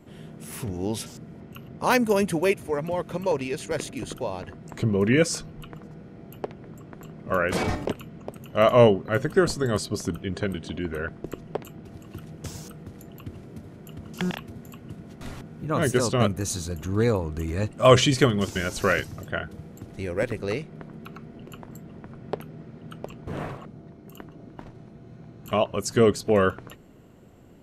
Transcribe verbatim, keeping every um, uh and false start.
Fools. I'm going to wait for a more commodious rescue squad. Commodious? Alright. Uh, oh, I think there was something I was supposed to intended to do there. You don't I still think not. This is a drill, do you? Oh, she's coming with me, that's right. Okay. Theoretically. Well, let's go explore.